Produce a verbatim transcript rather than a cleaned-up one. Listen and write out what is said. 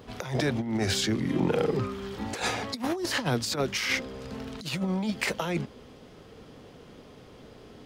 I did miss you, you know. You always had such unique ideas.